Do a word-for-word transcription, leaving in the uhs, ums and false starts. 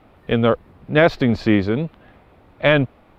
in the nesting season and